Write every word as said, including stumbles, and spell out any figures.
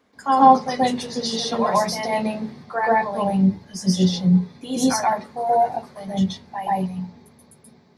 called clinch position or standing grappling position. These are core of clinch fighting.